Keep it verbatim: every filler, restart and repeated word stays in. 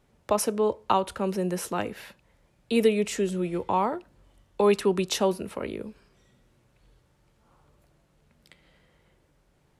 possible outcomes in this life. Either you choose who you are, or it will be chosen for you.